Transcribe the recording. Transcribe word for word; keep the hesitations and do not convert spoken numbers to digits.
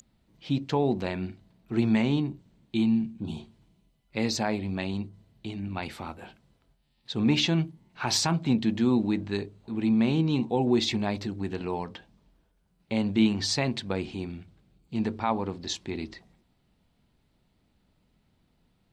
He told them, "Remain in me, as I remain in my Father." So mission has something to do with the remaining always united with the Lord and being sent by Him in the power of the Spirit.